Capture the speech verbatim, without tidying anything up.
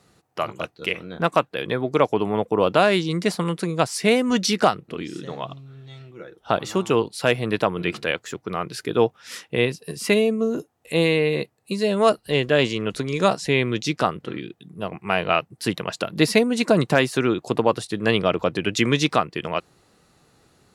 たんだっけ？なかったね。なかったよね。僕ら子供の頃は大臣で、その次が政務次官というのが、はい、省庁再編で多分できた役職なんですけど、えー、政務、えー、以前は、えー、大臣の次が政務次官という名前がついてました。で、政務次官に対する言葉として何があるかというと、事務次官というのが